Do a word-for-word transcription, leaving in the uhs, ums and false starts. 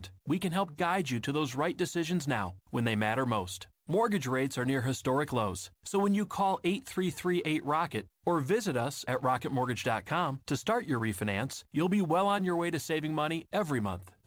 We can help guide you to those right decisions now when they matter most. Mortgage rates are near historic lows, so when you call eight three three eight ROCKET or visit us at rocket mortgage dot com to start your refinance, you'll be well on your way to saving money every month.